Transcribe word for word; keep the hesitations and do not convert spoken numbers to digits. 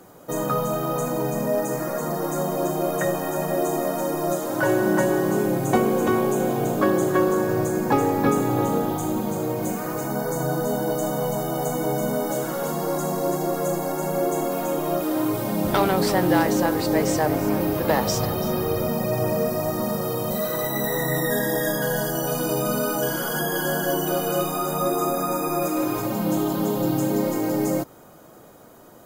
Ono Sendai Cyberspace seven, the best.